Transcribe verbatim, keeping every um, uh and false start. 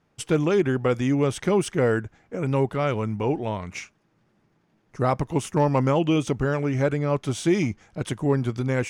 and later by the U S Coast Guard at an Oak Island boat launch. Tropical storm Imelda is apparently heading out to sea. That's according to the National